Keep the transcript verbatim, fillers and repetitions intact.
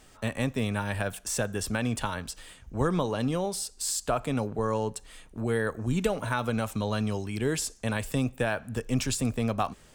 Anthony and I have said this many times. We're millennials stuck in a world where we don't have enough millennial leaders. And I think that the interesting thing about